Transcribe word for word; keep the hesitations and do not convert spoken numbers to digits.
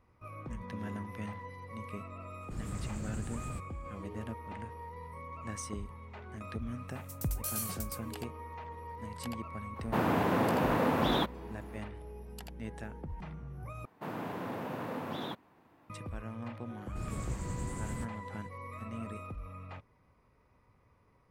Nang tumalang nike nang cingbardu awedera pula lasi nang tumanta di panusan son ke nang cinggi paling tu lapen neta ceparang lampu mah karena mapan kaniri